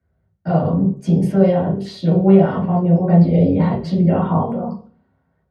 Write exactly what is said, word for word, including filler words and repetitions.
呃，景色呀、食物呀方面，我感觉也还是比较好的。